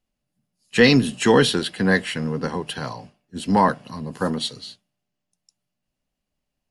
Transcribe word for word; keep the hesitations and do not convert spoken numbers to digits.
James Joyce's connection with the hotel is marked on the premises.